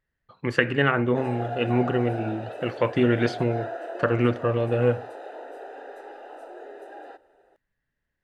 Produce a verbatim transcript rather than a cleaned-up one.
مسجلين عندهم المجرم ال- الخطير اللي اسمه تاريلو ترالا ده.